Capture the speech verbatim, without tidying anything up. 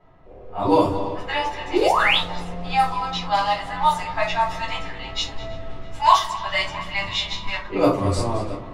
Алло? Здравствуйте, мистер Андерс. Я получила анализы мозга и хочу обсудить их лично. Сможете подойти в следующий четверг? Не вопрос.